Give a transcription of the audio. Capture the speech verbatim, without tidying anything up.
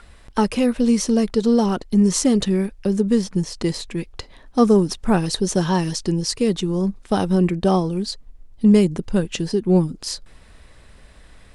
I carefully selected a lot in the center of the business district, although its price was the highest in the schedule, five hundred dollars, and made the purchase at once.